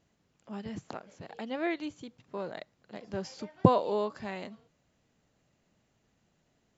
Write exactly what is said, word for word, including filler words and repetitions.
!wah! that sucks eh I never really see people like like the super old kind